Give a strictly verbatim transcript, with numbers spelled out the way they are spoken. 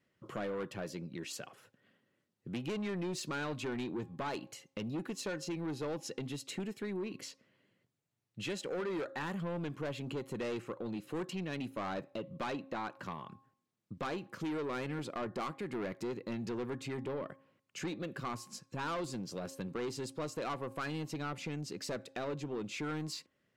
prioritizing yourself. Begin your new smile journey with Byte, and you could start seeing results in just two to three weeks. Just order your at-home impression kit today for only fourteen ninety-five at byte dot com. Byte clear aligners are doctor-directed and delivered to your door. Treatment costs thousands less than braces, plus they offer financing options, accept eligible insurance.